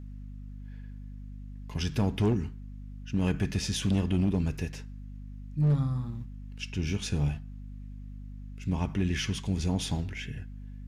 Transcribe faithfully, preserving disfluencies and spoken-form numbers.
Quand j'étais en tôle, je me répétais ces souvenirs de nous dans ma tête. Non. Je te jure, c'est vrai. Je me rappelais les choses qu'on faisait ensemble. J'ai,